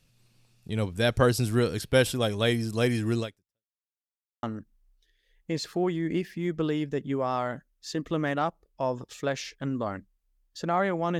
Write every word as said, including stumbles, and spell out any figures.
You know, that person's real, especially like ladies, ladies really like. Is for you if you believe that you are simply made up of flesh and bone. Scenario one is